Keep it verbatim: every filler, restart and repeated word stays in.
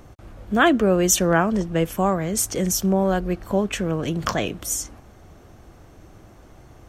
Nybro is surrounded by forest and small agricultural enclaves.